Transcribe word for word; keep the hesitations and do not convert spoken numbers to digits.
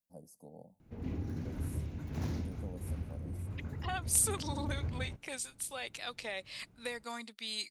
high school. It's ridiculous and funny. Absolutely, because it's like, okay, they're going to be